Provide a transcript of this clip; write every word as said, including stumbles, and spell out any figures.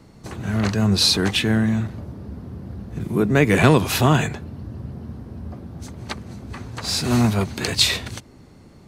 Narrow down the search area. It would make a hell of a find. Son of a bitch.